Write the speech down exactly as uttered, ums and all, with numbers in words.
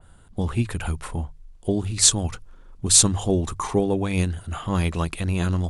all he could hope for, all he sought, was some hole to crawl away in and hide like any animal.